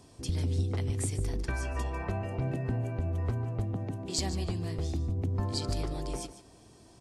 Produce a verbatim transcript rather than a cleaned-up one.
dit la vie avec cette intensité. Et jamais de ma vie, j'ai tellement désiré.